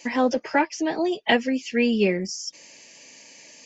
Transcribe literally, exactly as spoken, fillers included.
are held approximately every three years.